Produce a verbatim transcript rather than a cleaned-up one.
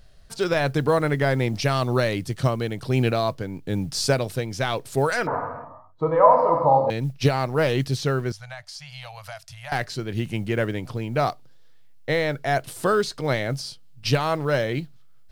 After that, they brought in a guy named John Ray to come in and clean it up and, and settle things out for Enron. So they also called in John Ray to serve as the next C E O of F T X so that he can get everything cleaned up. And at first glance, John Ray